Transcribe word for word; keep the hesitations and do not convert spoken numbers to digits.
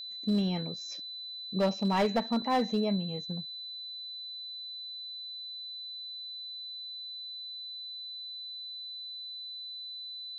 Menos. Gosto mais da fantasia mesmo.